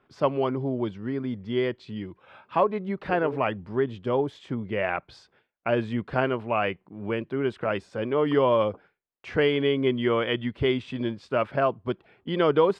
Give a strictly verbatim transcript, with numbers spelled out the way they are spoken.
someone who was really dear to you. How did you kind of like bridge those two gaps as you kind of like went through this crisis? I know your training and your education and stuff helped, but you know, those